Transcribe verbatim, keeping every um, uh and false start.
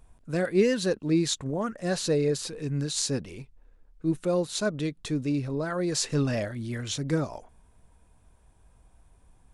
There is at least one essayist in this city who fell subject to the hilarious Hilaire years ago.